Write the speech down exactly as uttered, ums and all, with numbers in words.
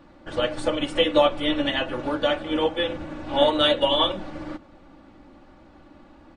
Like if somebody stayed logged in and they had their Word document open all night long,